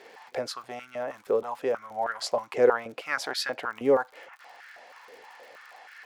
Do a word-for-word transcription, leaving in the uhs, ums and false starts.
Pennsylvania, in Philadelphia, Memorial Sloan Kettering Cancer Center in New York,